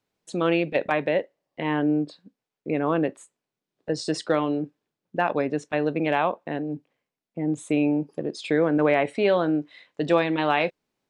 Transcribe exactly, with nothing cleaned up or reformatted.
testimony bit by bit. And, you know, and it's, it's just grown that way just by living it out and, and seeing that it's true and the way I feel and the joy in my life.